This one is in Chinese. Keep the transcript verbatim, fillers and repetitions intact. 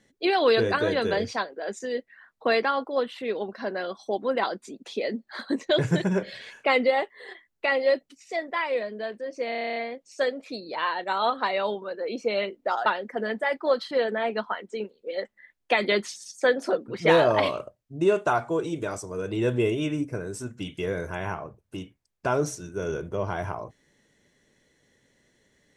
因为我刚刚原本想的是回到过去，我们可能活不了几天，就是感觉感觉现代人的这些身体呀、啊，然后还有我们的一些，可能在过去的那一个环境里面，感觉生存不下来。没有，你有打过疫苗什么的，你的免疫力可能是比别人还好，比当时的人都还好。